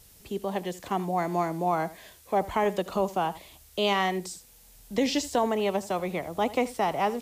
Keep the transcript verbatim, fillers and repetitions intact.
people have just come more and more and more who are part of the C O F A. And there's just so many of us over here. Like I said, as of